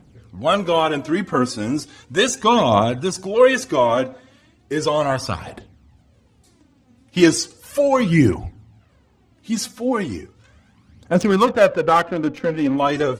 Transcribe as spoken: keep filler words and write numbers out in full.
One God in three persons. This God, this glorious God, is on our side. He is for you. He's for you. And so we looked at the doctrine of the Trinity in light of